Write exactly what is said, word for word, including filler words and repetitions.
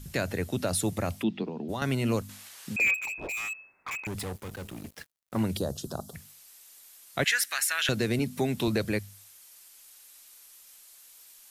te-a trecut asupra tuturor oamenilor, nu ți-au păcătuit. Am încheiat citatul. Acest pasaj a devenit punctul de plecare